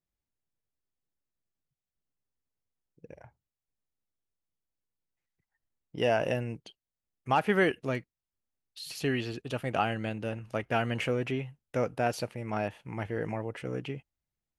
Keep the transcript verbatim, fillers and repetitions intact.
Yeah. Yeah, and my favorite like series is definitely the Iron Man then, like the Iron Man trilogy. Though that's definitely my my favorite Marvel trilogy.